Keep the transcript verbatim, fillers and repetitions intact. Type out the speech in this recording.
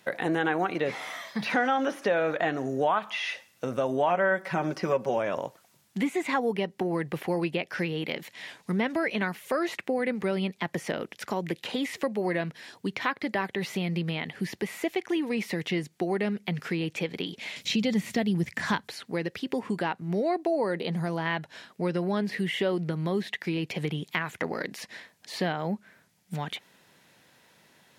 And then I want you to turn on the stove and watch the water come to a boil. This is how we'll get bored before we get creative. Remember in our first Bored and Brilliant episode, it's called The Case for Boredom, we talked to Doctor Sandy Mann, who specifically researches boredom and creativity. She did a study with cups where the people who got more bored in her lab were the ones who showed the most creativity afterwards. So, watch.